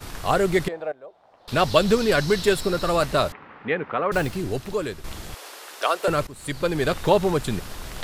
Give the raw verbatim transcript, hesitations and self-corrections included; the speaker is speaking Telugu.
ఆరోగ్య కేంద్రంలో నా బంధువుని అడ్మిట్ చేసుకున్న తర్వాత నేను కలవడానికి ఒప్పుకోలేదు. దాంతో నాకు సిబ్బంది మీద కోపం వచ్చింది.